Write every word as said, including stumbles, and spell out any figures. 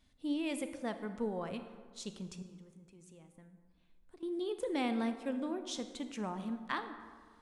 "He is a clever boy," she continued with enthusiasm, "but he needs a man like your lordship to draw him out."